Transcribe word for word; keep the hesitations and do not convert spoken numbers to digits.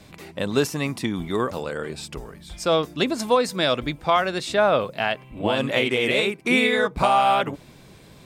and listening to your hilarious stories. So leave us a voicemail to be part of the show at one eight eight eight ear pod.